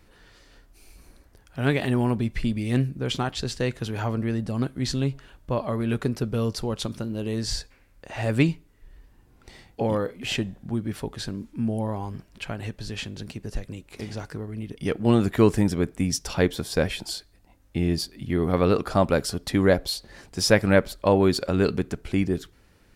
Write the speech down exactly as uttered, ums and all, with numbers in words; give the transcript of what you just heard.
I don't think anyone will be PBing their snatch this day because we haven't really done it recently. But are we looking to build towards something that is heavy, or should we be focusing more on trying to hit positions and keep the technique exactly where we need it? Yeah, one of the cool things about these types of sessions is you have a little complex, so two reps. The second rep's always a little bit depleted